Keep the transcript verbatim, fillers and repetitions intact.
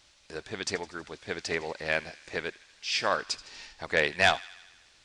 the pivot table group with pivot table and pivot chart. Okay, now